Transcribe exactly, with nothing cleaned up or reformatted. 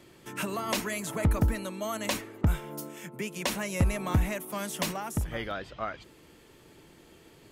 Alarm rings, wake up in the morning. uh, Biggie playing in my headphones from last. Hey guys, alright.